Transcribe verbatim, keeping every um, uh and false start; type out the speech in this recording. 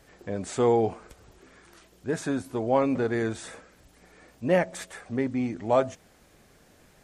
And so this is the one that is next, maybe lodged